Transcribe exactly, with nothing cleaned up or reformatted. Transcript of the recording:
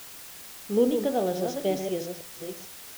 L'única de les espècies